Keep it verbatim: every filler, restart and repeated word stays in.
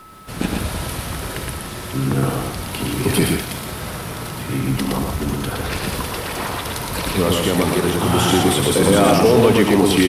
Eu acho que a mangueira de combustível é a bomba de combustível.